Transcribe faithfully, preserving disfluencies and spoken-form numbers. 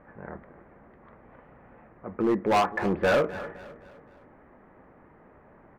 Our, our blue block comes out.